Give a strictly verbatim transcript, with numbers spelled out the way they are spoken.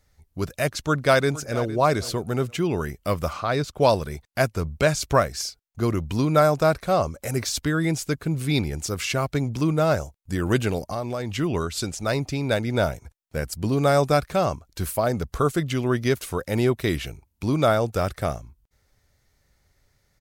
with expert guidance and a wide assortment of jewelry of the highest quality at the best price. Go to Blue Nile dot com and experience the convenience of shopping Blue Nile, the original online jeweler since nineteen ninety-nine. That's Blue Nile dot com to find the perfect jewelry gift for any occasion. Blue Nile dot com.